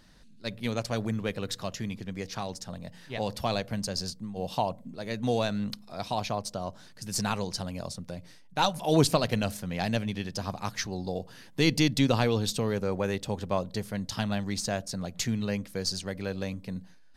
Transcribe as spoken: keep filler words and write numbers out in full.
like, you know, that's why Wind Waker looks cartoony, because maybe a child's telling it. Yep. Or Twilight Princess is more hard, like a more um, a harsh art style, because it's an adult telling it or something. That always felt like enough for me. I never needed it to have actual lore. They did do the Hyrule Historia, though, where they talked about different timeline resets and like Toon Link versus regular Link, and